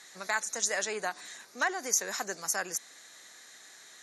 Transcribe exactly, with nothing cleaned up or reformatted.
مبيعات التجزئة جيدة، ما الذي سيحدد مسار